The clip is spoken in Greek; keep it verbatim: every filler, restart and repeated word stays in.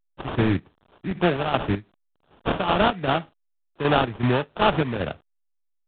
υπογράφει σαράντα τον αριθμό κάθε μέρα.